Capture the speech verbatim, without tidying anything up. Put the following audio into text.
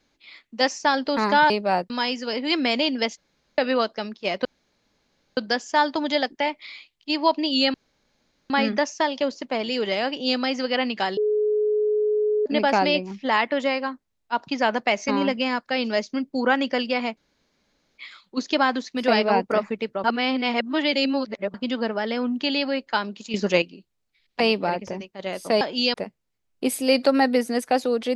दस साल तो हाँ उसका सही बात। कमाई, क्योंकि मैंने इन्वेस्ट अभी बहुत कम किया है, तो, तो दस साल तो मुझे लगता है कि वो अपनी ईएमआई हम्म। दस साल के उससे पहले ही हो जाएगा कि ईएमआई वगैरह निकाल, अपने पास में निकाल एक लेगा। फ्लैट हो जाएगा, आपकी ज्यादा पैसे नहीं हाँ लगे हैं, आपका इन्वेस्टमेंट पूरा निकल गया है। उसके बाद उसमें जो सही आएगा वो बात है। प्रॉफिट ही प्रॉफिट। अब मैं है मुझे नहीं, मैं उधर बाकी जो घर वाले हैं उनके लिए वो एक काम की चीज हो जाएगी, सही एक तरीके बात से है। देखा जाए तो सही बात है। इसलिए तो मैं बिजनेस का सोच रही